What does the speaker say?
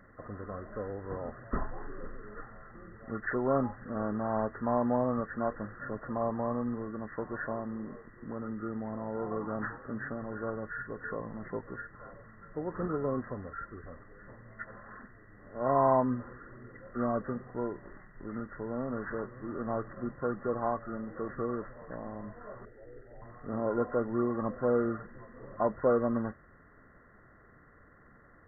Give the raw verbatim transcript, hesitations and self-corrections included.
Nothing tonight, so overall. We're two one, and uh, tomorrow morning it's nothing. So tomorrow morning we're going to focus on winning game one all over again in San Jose. That's, that's all I'm going to focus. But what can you learn from this, do you think? Um, you know, I think what we need to learn is that we, you know, we played good hockey in the third period. Um, you know, it looked like we were going to play, outplay them in the